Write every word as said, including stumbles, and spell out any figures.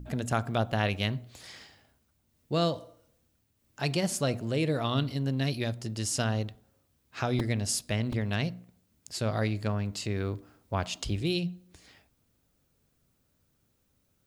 I'm going to talk about that again. Well, I guess like later on in the night, you have to decide how you're going to spend your night. So are you going to watch T V?